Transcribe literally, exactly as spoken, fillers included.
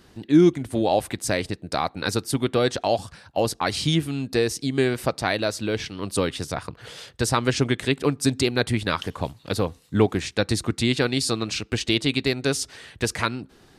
irgendwo aufgezeichneten Daten. Also zu gut Deutsch auch aus Archiven des E-Mail-Verteilers löschen und solche Sachen. Das haben wir schon gekriegt und sind dem natürlich nachgekommen. Also logisch, da diskutiere ich auch nicht, sondern bestätige denen das. Das kann